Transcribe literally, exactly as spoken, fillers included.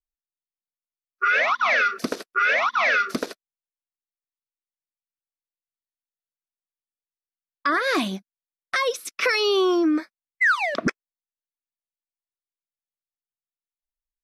I. Ice cream.